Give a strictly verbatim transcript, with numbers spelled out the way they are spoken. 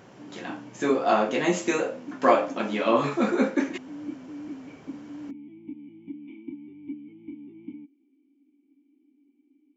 Okay lah. So uh, can I still prod on your